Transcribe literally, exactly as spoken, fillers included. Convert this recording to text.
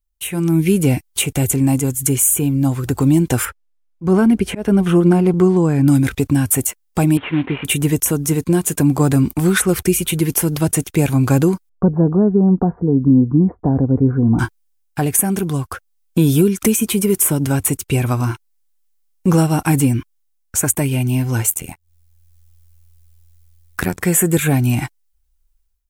В тщённом виде читатель найдет здесь семь новых документов, была напечатана в журнале «Былое» номер пятнадцать, помечена тысяча девятьсот девятнадцатым годом, вышла в тысяча девятьсот двадцать первом году под заглавием «Последние дни старого режима». Александр Блок. Июль тысяча девятьсот двадцать первого. Глава один. Состояние власти. Краткое содержание.